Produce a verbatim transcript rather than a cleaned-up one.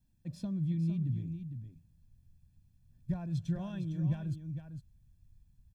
like some of you need to be. God is drawing you, and God is